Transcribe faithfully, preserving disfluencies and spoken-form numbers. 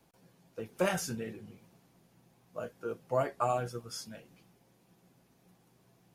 They fascinated me, like the bright eyes of a snake.